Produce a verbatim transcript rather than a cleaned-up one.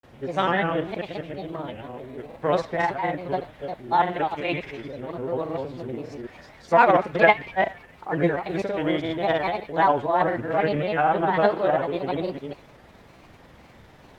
design of the mission in mind. Prosper and line of faith. Start with that. Under history, wells, water, drainage,